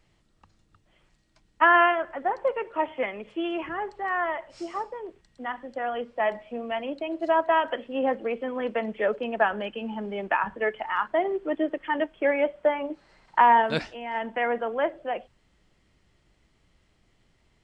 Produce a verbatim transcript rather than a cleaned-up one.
Uh, that's a good question. He has uh, he hasn't necessarily said too many things about that, but he has recently been joking about making him the ambassador to Athens, which is a kind of curious thing. Um, and there was a list that